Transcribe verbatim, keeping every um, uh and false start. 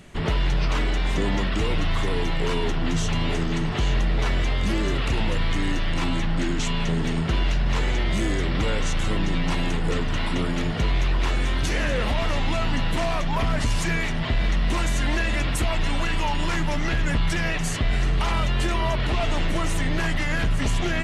Fill my double cup up with some millions. Yeah, put my dick in your bitch pain. Yeah, rats coming in evergreen. Yeah, hold up, let me pop my shit. Pussy nigga talking, we gon' leave him in the ditch. I'll kill my brother, pussy nigga, if he snitch.